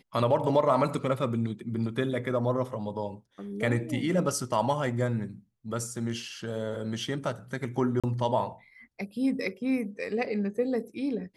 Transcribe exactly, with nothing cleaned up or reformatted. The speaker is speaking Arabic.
انا برضو مره عملت كنافه بالنوت... بالنوتيلا كده مره في رمضان. كانت الله. تقيله بس طعمها يجنن، بس مش مش ينفع تتاكل كل يوم طبعا. اكيد اكيد، لا النوتيلا تقيلة.